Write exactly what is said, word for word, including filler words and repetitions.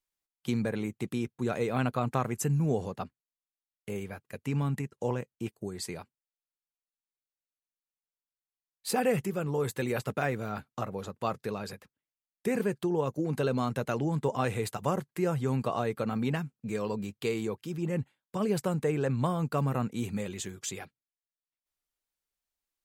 Kimberliittipiippuja ei ainakaan tarvitse nuohota, eivätkä timantit ole ikuisia. Sädehtivän loisteliasta päivää, arvoisat varttilaiset. Tervetuloa kuuntelemaan tätä luontoaiheista varttia, jonka aikana minä, geologi Keijo Kivinen, paljastan teille maankamaran ihmeellisyyksiä.